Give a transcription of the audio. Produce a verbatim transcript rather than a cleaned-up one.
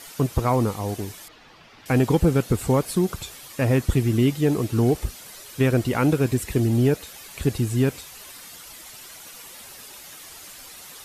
und braune Augen. Eine Gruppe wird bevorzugt, erhält Privilegien und Lob, während die andere diskriminiert, kritisiert